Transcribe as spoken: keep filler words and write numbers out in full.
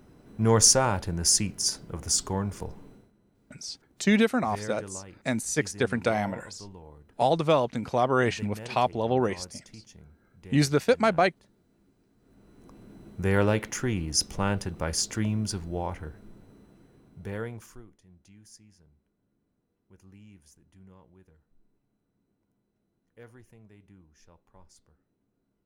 nor sat in the seats of the scornful. Two different offsets and six different diameters, all developed in collaboration with top-level race teams. Use the Fit My Bike. They are like trees planted by streams of water, bearing fruit in due season, with leaves that do not wither. Everything they do shall prosper.